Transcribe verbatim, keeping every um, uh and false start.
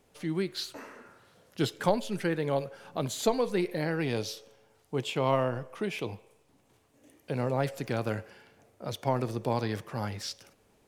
few weeks, just concentrating on, on some of the areas which are crucial in our life together as part of the body of Christ.